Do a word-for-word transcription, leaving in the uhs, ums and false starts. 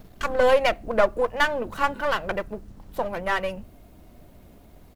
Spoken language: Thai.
ทำเลยเนี่ยเดี๋ยวกูนั่งอยู่ข้างข้างหลังกันเดี๋ยวกูส่งสัญญาณเอง